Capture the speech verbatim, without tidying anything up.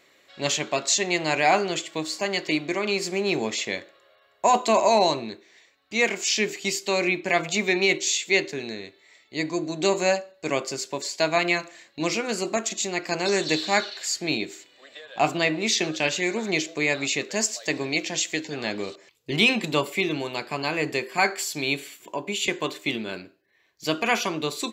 Nasze patrzenie na realność powstania tej broni zmieniło się. Oto on! Pierwszy w historii prawdziwy miecz świetlny. Jego budowę, proces powstawania możemy zobaczyć na kanale The Hacksmith, a w najbliższym czasie również pojawi się test tego miecza świetlnego. Link do filmu na kanale The Hacksmith w opisie pod filmem. Zapraszam do subskrypcji.